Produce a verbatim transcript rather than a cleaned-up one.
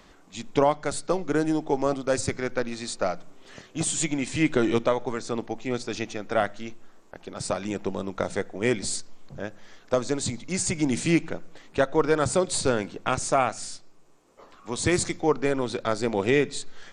de trocas tão grande no comando das secretarias de Estado. Isso significa, eu estava conversando um pouquinho antes da gente entrar aqui, aqui na salinha, tomando um café com eles, né? Estava dizendo o seguinte, isso significa que a coordenação de sangue, a S A S, vocês que coordenam as hemorredes,